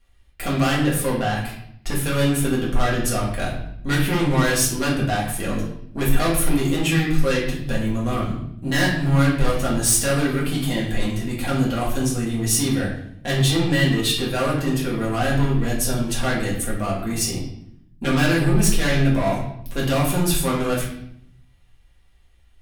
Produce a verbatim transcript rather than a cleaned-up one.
Combined at fullback to fill in for the departed Zonka, Mercury Morris led the backfield, with help from the injury-plagued Benny Malone. Nat Moore built on the stellar rookie campaign to become the Dolphins' leading receiver, and Jim Mandich developed into a reliable red zone target for Bob Griese. No matter who was carrying the ball, the Dolphins' formula